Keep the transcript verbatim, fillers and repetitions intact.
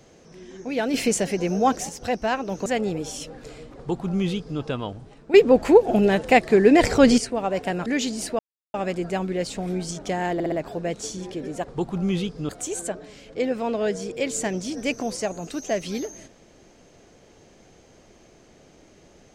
Oui, en effet, ça fait des mois que ça se prépare, donc on est animés. Beaucoup de musique notamment. Oui, beaucoup. On n'a qu'à que le mercredi soir avec Anna, le jeudi soir avec des déambulations musicales, l'acrobatique et des arts. Beaucoup de musique no- artistes. Et le vendredi et le samedi, des concerts dans toute la ville.